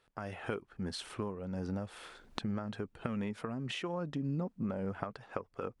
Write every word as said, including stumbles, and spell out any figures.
I hope Miss Flora knows enough to mount her pony, for I'm sure I do not know how to help her.